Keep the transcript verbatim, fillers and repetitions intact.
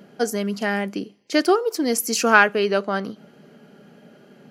باز نمی کردی؟ چطور میتونستی شوهر پیدا کنی؟